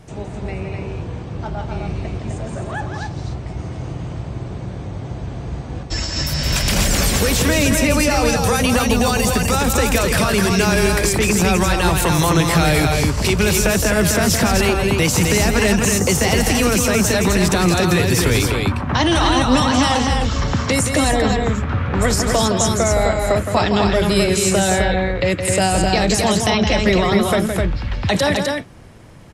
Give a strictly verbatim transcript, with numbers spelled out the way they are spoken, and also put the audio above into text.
For me, I love you. Thank you so, so much. Which means here we are with a brand new number one. It's the birthday girl, Kylie Minogue. Speaking to her right now from Monaco. People have said they're obsessed, Kylie. This is the evidence. Is there anything you want to say to everyone who's downloaded it this week? I don't know. I've not had this kind of response for, for quite a number of years. So it's, um, yeah, I just want to thank everyone for, for I don't, I don't